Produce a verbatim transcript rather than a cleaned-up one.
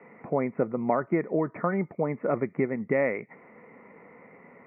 points of the market or turning points of a given day.